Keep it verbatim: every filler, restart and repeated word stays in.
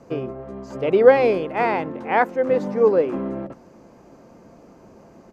Steady Rain, and After Miss Julie.